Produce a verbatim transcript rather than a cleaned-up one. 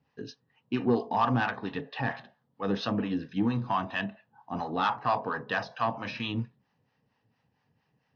is, it will automatically detect whether somebody is viewing content on a laptop or a desktop machine,